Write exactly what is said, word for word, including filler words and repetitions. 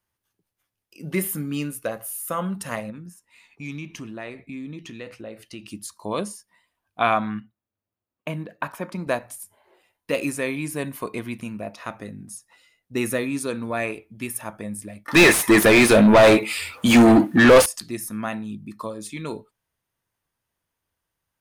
This means that sometimes you need to life you need to let life take its course, um and accepting that there is a reason for everything that happens. There's a reason why this happens like this. There's a reason why you lost this money, because you know